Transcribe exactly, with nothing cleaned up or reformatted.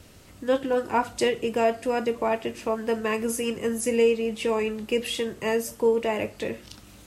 Not long after, Igaratua departed from the magazine and Zileri joined Gibson as co-director.